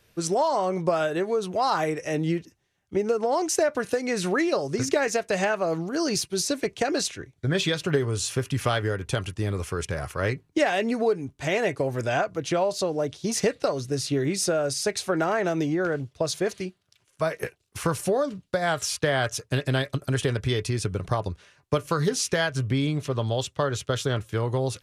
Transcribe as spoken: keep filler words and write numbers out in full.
It was long, but it was wide. And you, I mean, the long snapper thing is real. These guys have to have a really specific chemistry. The miss yesterday was fifty-five-yard attempt at the end of the first half, right? Yeah, and you wouldn't panic over that, but you also, like, he's hit those this year. He's uh, six for nine on the year and plus fifty. But for Forbath stats, and, and I understand the P A Ts have been a problem, but for his stats being, for the most part, especially on field goals,